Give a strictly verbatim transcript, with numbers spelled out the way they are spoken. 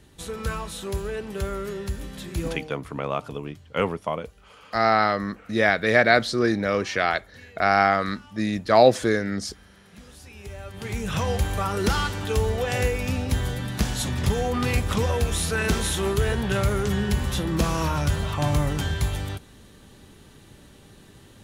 Now surrender to your... Take them for my lock of the week. I overthought it. Um, yeah, they had absolutely no shot. Um, the Dolphins. See every hope I locked away. So pull me close and surrender to my heart.